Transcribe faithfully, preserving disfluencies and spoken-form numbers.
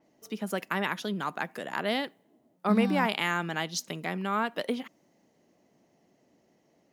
it's because like I'm actually not that good at it. Or maybe mm. I am and I just think I'm not. But it,